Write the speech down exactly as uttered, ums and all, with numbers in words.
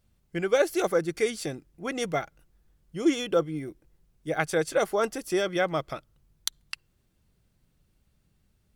University of Education Winneba U U W yɛ akyerɛkyerɛfoɔ ntetewbea mapa.